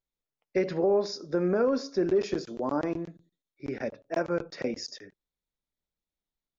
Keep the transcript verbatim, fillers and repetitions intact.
It was the most delicious wine he had ever tasted.